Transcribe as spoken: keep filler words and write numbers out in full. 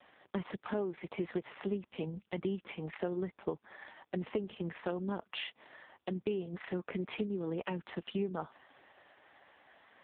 I suppose it is with sleeping and eating so little and thinking so much and being so continually out of humour.